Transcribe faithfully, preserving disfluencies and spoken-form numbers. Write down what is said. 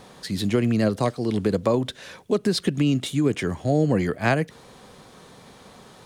He's joining me now to talk a little bit about what this could mean to you at your home or your attic.